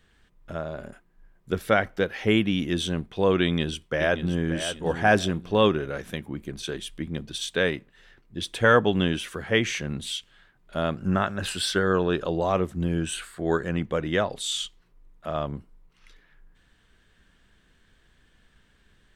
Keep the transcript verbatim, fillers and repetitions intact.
uh, the fact that Haiti is imploding is bad is news, bad or news. has imploded, I think we can say, speaking of the state, is terrible news for Haitians, um, not necessarily a lot of news for anybody else. Um,